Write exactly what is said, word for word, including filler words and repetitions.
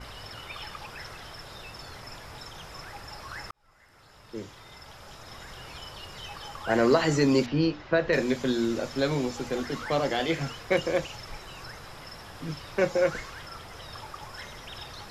انا ملاحظ ان في باترن في الافلام والمسلسلات اللي بتتفرج عليها.